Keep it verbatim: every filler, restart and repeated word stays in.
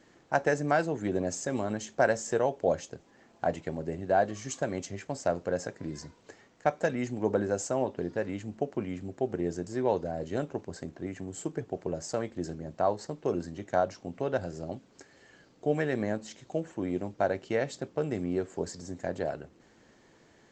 A tese mais ouvida nessas semanas parece ser a oposta, a de que a modernidade é justamente responsável por essa crise. Capitalismo, globalização, autoritarismo, populismo, pobreza, desigualdade, antropocentrismo, superpopulação e crise ambiental são todos indicados com toda a razão como elementos que confluíram para que esta pandemia fosse desencadeada.